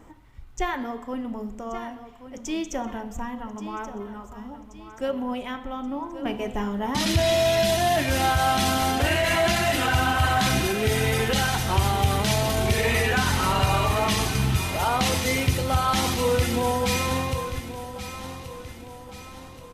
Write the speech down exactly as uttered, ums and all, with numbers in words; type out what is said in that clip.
cha nó khôi nó bầu to chỉ chọn làm sai rằng là mò bù nó có cơ môi áp lo nốt mày cái tàu đó